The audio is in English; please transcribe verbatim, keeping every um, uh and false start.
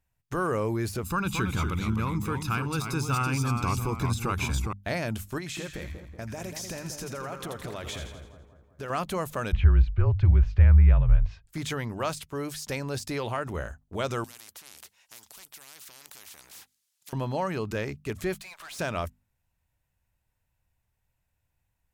Burrow is a furniture, furniture company, company known for timeless, timeless design, design and thoughtful, thoughtful construction. construction. And free shipping. And that extends to their outdoor collection. Their outdoor furniture is built to withstand the elements, featuring rust-proof stainless steel hardware, weather and quick-dry foam cushions. For Memorial Day, get fifteen percent off